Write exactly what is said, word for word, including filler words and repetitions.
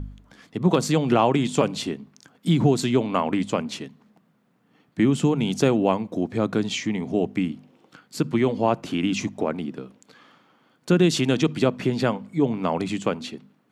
你不管是用劳力赚钱，亦或是用脑力赚钱。比如说你在玩股票跟虚拟货币，是不用花体力去管理的。这类型的就比较偏向用脑力去赚钱。